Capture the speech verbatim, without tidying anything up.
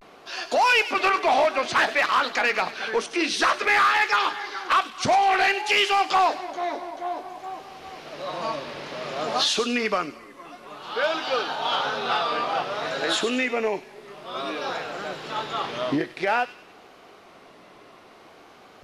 कोई बुजुर्ग हो जो साहिब हाल करेगा उसकी इज्जत में आएगा। अब छोड़ इन चीजों को, सुन्नी बन, बिल्कुल सुन्नी बनो। ये क्या